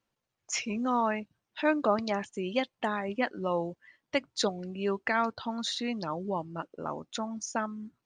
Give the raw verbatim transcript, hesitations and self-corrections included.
此外，香港也是「一帶一路」的重要交通樞紐和物流中心